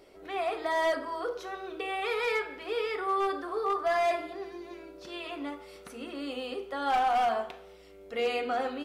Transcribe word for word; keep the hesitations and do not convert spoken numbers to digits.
మెలగుచుండే బిరుదు వహించిన సీత ప్రేమ